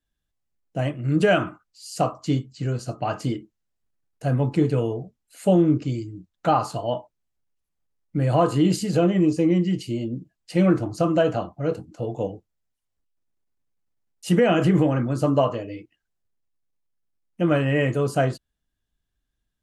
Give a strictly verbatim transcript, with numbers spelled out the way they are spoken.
第五章十節至到十八節，題目叫做封建枷鎖。未開始思想呢段聖經之前，請我哋同心低頭，我哋同禱告。賜俾人嘅天父，我哋滿心多謝你，因為你嚟到世